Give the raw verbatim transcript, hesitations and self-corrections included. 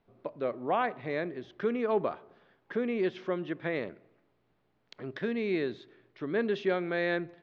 the right hand is Kuni Oba. Kuni is from Japan. And Kuni is a tremendous young man,